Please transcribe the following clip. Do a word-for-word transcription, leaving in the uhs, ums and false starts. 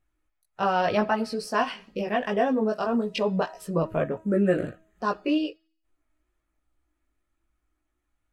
uh, yang paling susah ya kan adalah membuat orang mencoba sebuah produk. Bener. Tapi